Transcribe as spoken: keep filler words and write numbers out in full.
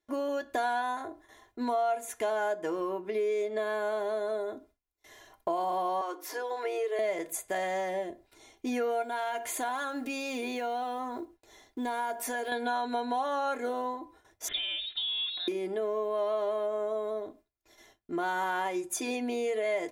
Guta, morska Dublina. Ocu mi recte, junak sam bio, na Crnom moru sinuo. Majci mi recte,